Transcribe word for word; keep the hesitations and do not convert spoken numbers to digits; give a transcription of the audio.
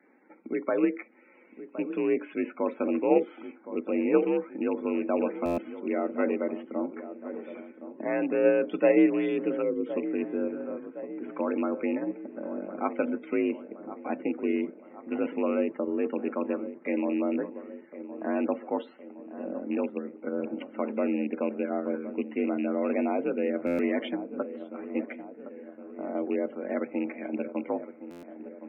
week by week. In two weeks we scored seven goals. We play Hillsborough. In Hillsborough with our fans, we are very, very strong. And uh, today we deserve to succeed uh, to score, in my opinion. Uh, after the three, I think we decelerate a little because they came on Monday. And of course, uh, Hillsborough, uh, sorry, Burnley, because they are a good team and they're organized, they have a reaction. But I think uh, we have everything under control.